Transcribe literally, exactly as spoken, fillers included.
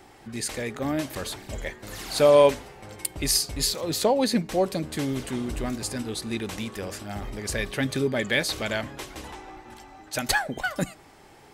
this guy going first. Okay, so it's it's, it's always important to, to to understand those little details. Uh, like I said, trying to do my best, but um, sometimes